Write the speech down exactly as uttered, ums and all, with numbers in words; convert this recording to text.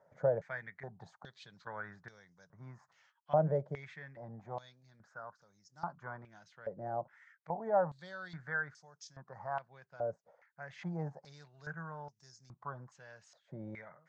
try to find a good description for what he's doing, but he's on vacation, enjoying himself, so he's not joining us right now. But we are very, very fortunate to have with us. Uh, she is a literal Disney princess. She uh,